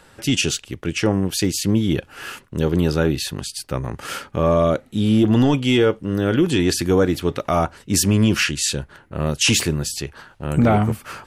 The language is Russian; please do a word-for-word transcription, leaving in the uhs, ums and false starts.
Практически, причем всей семье, вне зависимости. Там. И многие люди, если говорить вот о изменившейся численности греков,